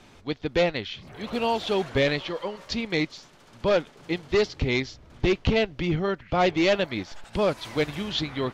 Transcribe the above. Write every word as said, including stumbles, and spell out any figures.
With the banish, you can also banish your own teammates, but in this case, they can be hurt by the enemies. But when using your